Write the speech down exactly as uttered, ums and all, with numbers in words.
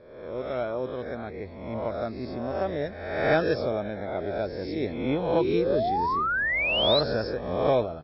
Otra, otro tema que es importantísimo también, que antes solamente en Capital se hacía, y un poquito en Chile sí, ahora se hace en toda la